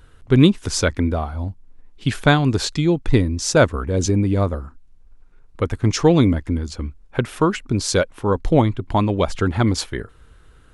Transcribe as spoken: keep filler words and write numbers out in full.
Beneath the second dial, he found the steel pin severed as in the other, but the controlling mechanism had first been set for a point upon the western hemisphere.